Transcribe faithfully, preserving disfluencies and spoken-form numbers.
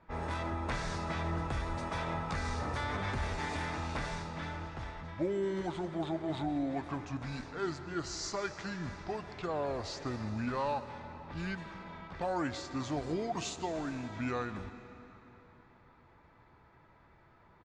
Bonjour, bonjour, bonjour. Welcome to the S B S Cycling Podcast, and we are in Paris. There's a whole story behind